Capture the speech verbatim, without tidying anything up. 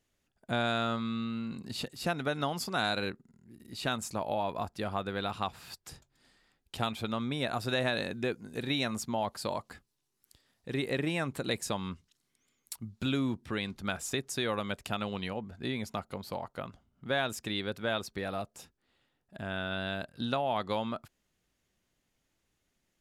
Um, kände väl någon sån här känsla av att jag hade velat haft kanske någon mer, alltså det här det, ren smaksak. Re, rent liksom blueprintmässigt så gör de ett kanonjobb. Det är ju ingen snack om saken. Välskrivet, välspelat, eh, lagom